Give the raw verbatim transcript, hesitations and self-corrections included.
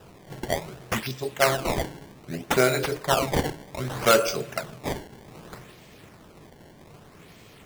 digital camera, alternative camera, and virtual camera.